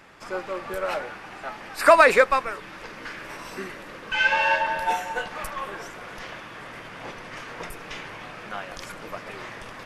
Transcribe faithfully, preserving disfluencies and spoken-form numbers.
Co to upierają? Schowaj się, Paweł!